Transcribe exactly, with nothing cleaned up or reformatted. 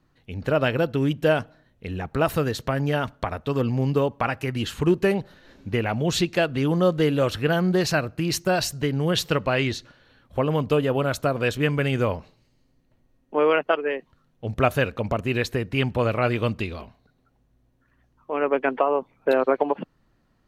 Entrada gratuita en la Plaza de España para todo el mundo, para que disfruten de la música de uno de los grandes artistas de nuestro país. Juanlu Montoya, buenas tardes, bienvenido. Muy buenas tardes. Un placer compartir este tiempo de radio contigo. Bueno, pues encantado de hablar con vos.